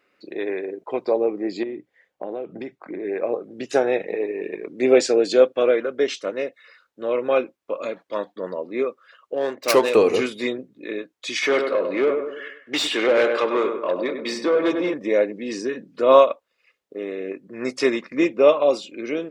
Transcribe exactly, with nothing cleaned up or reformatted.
e, kod alabileceği ala, bir, e, bir tane e, Levi's alacağı parayla beş tane normal pantolon alıyor. on tane ucuz din e, tişört alıyor. Bir sürü ayakkabı alıyor. Bizde öyle değildi yani. Bizde daha e, nitelikli, daha az ürün